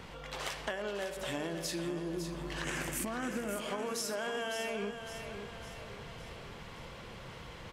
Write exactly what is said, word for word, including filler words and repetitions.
and left hand to Father Hussein.